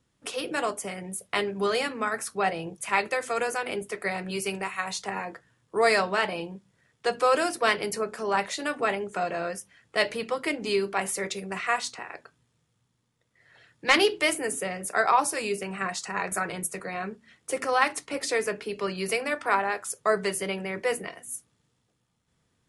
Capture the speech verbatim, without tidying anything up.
Kate Middleton's and William Marks' wedding tagged their photos on Instagram using the hashtag Royal Wedding. The photos went into a collection of wedding photos that people can view by searching the hashtag. Many businesses are also using hashtags on Instagram to collect pictures of people using their products or visiting their business.